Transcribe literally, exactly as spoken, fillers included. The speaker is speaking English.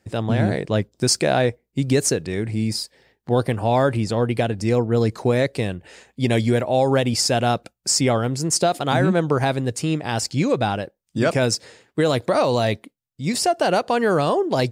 I'm like, mm-hmm. all right, like this guy, he gets it, dude. He's working hard. He's already got a deal really quick. And, you know, you had already set up C R Ms and stuff. And mm-hmm. I remember having the team ask you about it yep. because we were like, bro, like you set that up on your own. Like